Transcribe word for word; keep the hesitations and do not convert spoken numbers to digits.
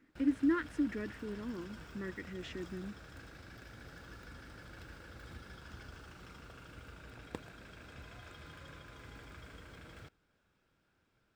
It is not so dreadful at all, Margaret had assured them.